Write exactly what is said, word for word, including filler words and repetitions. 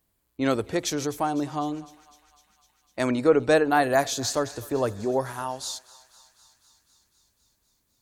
You know, the pictures are finally hung. And when you go to bed at night, it actually starts to feel like your house.